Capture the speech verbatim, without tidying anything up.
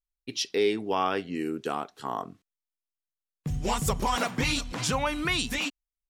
H A Y U dot com. Once upon a beat, join me.